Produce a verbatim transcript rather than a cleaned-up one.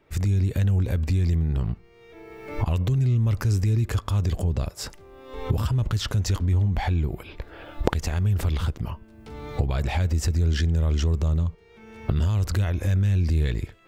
في ديالي انا والاب ديالي منهم. عرضوني للمركز ديالي كقاضي القضاة، واخا ما بقيتش كنثيق بهم بحال الاول. بقيت عامين في الخدمه، وبعد الحادثه ديال الجنرال جوردانا انهارت كاع الامال ديالي